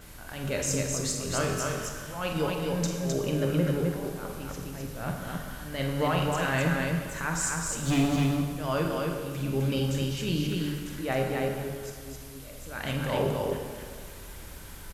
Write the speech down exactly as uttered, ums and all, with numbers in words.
and get some post-it notes, write your or in the middle of that piece of paper, and then write down tasks you know you will need to achieve to be able to get to that end goal.